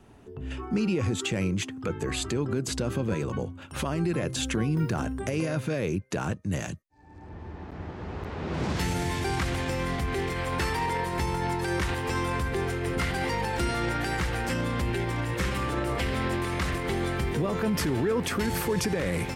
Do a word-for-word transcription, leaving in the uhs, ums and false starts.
Media has changed, but there's still good stuff available. Find it at stream dot a f a dot net. Welcome to Real Truth for Today